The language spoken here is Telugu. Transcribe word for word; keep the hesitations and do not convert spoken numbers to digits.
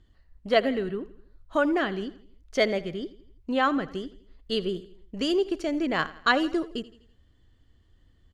జగళూరు, హొన్నాళి, చెన్నగిరి, న్యామతి ఇవి దీనికి చెందిన ఐదు ఇతర